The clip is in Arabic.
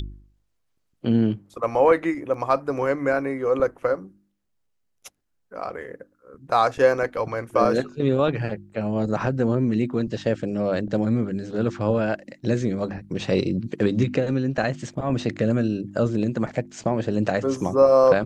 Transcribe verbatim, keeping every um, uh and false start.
امم. بس لما هو يجي، لما حد مهم يعني يجي يقول لك فاهم يعني ده عشانك او ما ينفعش. لازم يواجهك، هو ده حد مهم ليك وانت شايف ان هو انت مهم بالنسبه له، فهو لازم يواجهك. مش هيبقى بيديك الكلام اللي انت عايز تسمعه، مش الكلام ال- قصدي اللي انت محتاج تسمعه، مش اللي انت عايز تسمعه. فاهم؟ بالظبط.